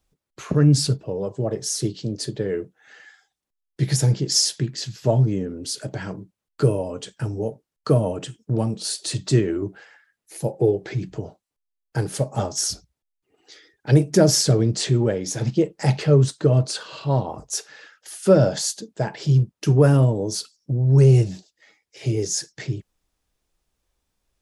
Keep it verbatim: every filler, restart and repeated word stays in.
principle of what it's seeking to do, because I think it speaks volumes about God and what God wants to do for all people and for us. And it does so in two ways. I think it echoes God's heart. First, that he dwells with his people.